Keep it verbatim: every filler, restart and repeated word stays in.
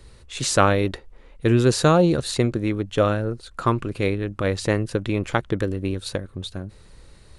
She sighed. It was a sigh of sympathy with Giles, complicated by a sense of the intractability of circumstance.